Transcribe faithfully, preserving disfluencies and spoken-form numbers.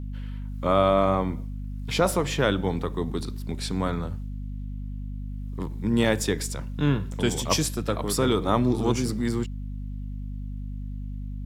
Сейчас вообще альбом такой будет максимально не о тексте. Mm, то есть а, чисто такой. Абсолютно. А, вот из, из